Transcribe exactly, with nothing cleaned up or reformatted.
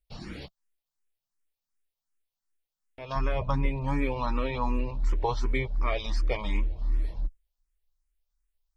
Nalalaban ninyo yung ano, yung supposed to be palace kami.